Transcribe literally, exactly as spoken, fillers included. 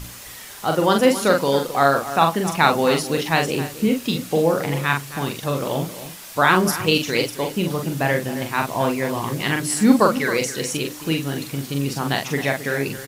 Uh, the ones I circled are Falcons-Cowboys, which has a fifty-four and a half point total. Browns-Patriots, both teams looking better than they have all year long. And I'm super curious to see if Cleveland continues on that trajectory.